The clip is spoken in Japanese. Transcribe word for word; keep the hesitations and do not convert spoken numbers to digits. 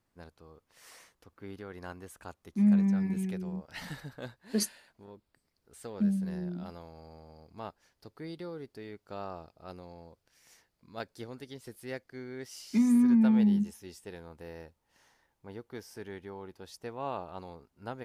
なると、得意料理なんですかってうー聞かれちゃうんですけん。ど、そし、僕、そううーですね、あん。のーまあ、得意料理というか、あのーまあ、基本的に節約うーしするためにん。自炊してるので、まあ、よくする料理としては、あの、鍋